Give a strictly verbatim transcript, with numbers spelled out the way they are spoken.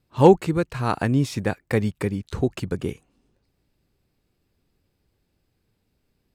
ꯍꯧꯈꯤꯕ ꯊꯥ ꯑꯅꯤꯁꯤꯗ ꯀꯔꯤ ꯀꯔꯤ ꯊꯣꯛꯈꯤꯕꯒꯦ?